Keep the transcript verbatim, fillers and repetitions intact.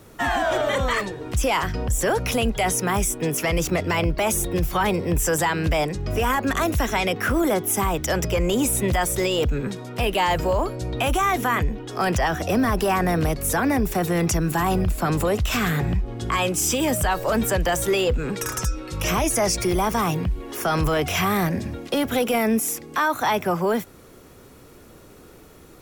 Tja, so klingt das meistens, wenn ich mit meinen besten Freunden zusammen bin. Wir haben einfach eine coole Zeit und genießen das Leben. Egal wo, egal wann. Und auch immer gerne mit sonnenverwöhntem Wein vom Vulkan. Ein Cheers auf uns und das Leben. Kaiserstühler Wein vom Vulkan. Übrigens auch Alkohol.